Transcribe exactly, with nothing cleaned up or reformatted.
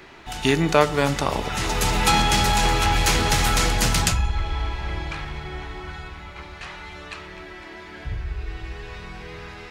Jeden Tag während der Arbeit.